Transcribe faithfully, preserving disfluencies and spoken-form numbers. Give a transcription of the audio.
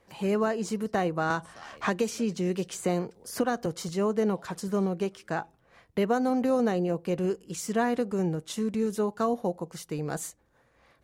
平和維持部隊は激しい銃撃戦、空と地上での活動の激化、レバノン領内におけるイスラエル軍の駐留増加を報告しています。